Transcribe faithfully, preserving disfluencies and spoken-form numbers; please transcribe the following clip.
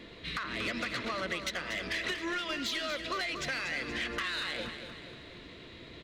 I am the quality time that ruins your playtime. I